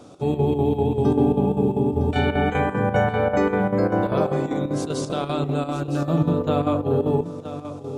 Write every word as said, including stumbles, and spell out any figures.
Dahil sa sala ng tao